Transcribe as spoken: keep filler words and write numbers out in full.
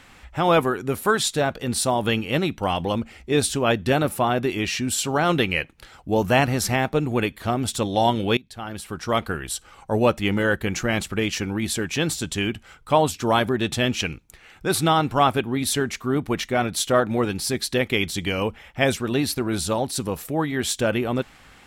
However, the first step in solving any problem is to identify the issues surrounding it. Well, that has happened when it comes to long wait times for truckers, or what the American Transportation Research Institute calls driver detention. This nonprofit research group, which got its start more than six decades ago, has released the results of a four-year study on the